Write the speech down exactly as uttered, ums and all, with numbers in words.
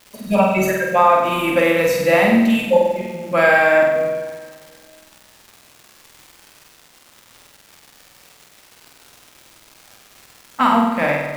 Sono riservati per i residenti o chiunque? Ah, ok.